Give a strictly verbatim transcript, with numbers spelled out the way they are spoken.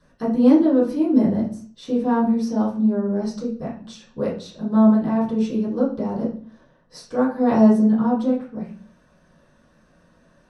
At the end of a few minutes she found herself near a rustic bench, which, a moment after she had looked at it, struck her as an object